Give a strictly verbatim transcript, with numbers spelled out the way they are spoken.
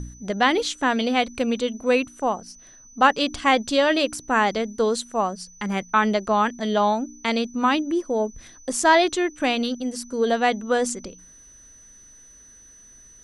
The banished family had committed great faults, but it had dearly expiated those faults and had undergone a long, and it might be hoped, a salutary training in the school of adversity.